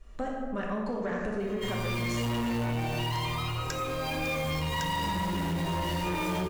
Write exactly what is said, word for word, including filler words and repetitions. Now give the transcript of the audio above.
But my uncle rapidly recovers.